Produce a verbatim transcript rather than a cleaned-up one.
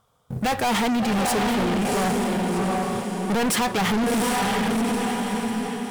Hvad gør han i dine tilfælde? Hvordan takler han det?